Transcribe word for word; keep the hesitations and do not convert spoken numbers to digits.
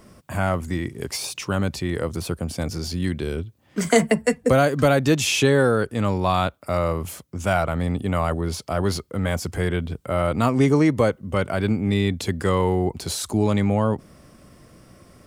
have the extremity of the circumstances you did. but I but I did share in a lot of that. I mean, you know, I was I was emancipated, uh, not legally, but but I didn't need to go to school anymore.